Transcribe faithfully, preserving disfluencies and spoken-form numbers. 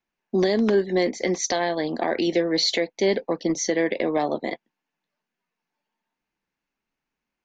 Limb movements and styling are either restricted or considered irrelevant.